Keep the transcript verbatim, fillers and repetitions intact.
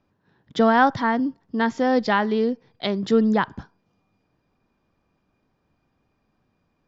Joel Tan, Nasir Jalil and June Yap